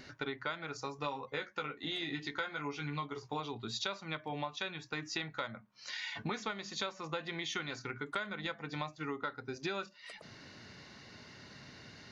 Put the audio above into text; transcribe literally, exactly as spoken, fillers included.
некоторые камеры создал Эктор, и эти камеры уже немного расположил. То есть сейчас у меня по умолчанию стоит семь камер. Мы с вами сейчас создадим еще несколько камер. Я продемонстрирую, как это сделать.